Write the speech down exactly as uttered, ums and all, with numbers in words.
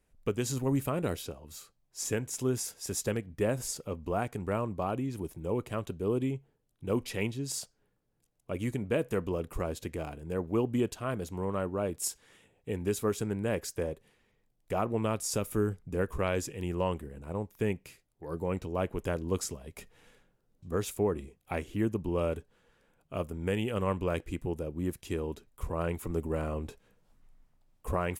But this is where we find ourselves. Senseless, systemic deaths of black and brown bodies with no accountability, no changes. Like, you can bet their blood cries to God, and there will be a time, as Moroni writes in this verse and the next, that God will not suffer their cries any longer. And I don't think we're going to like what that looks like. Verse forty, I hear the blood of the many unarmed black people that we have killed crying from the ground, crying